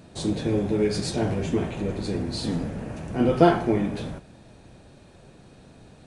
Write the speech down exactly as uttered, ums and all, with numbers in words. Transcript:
until there is established macular disease. Mm. And at that point,